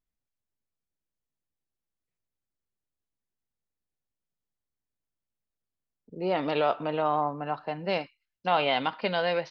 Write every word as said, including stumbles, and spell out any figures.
Bien, me lo, me lo, me lo agendé. No, y además que no debe